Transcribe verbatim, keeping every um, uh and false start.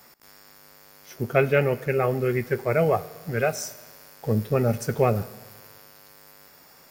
Sukaldean okela ondo egiteko araua, beraz, kontuan hartzekoa da.